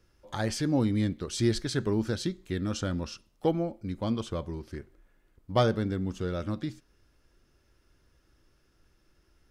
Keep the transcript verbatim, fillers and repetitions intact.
a ese movimiento, si es que se produce así, que no sabemos cómo ni cuándo se va a producir. Va a depender mucho de las noticias.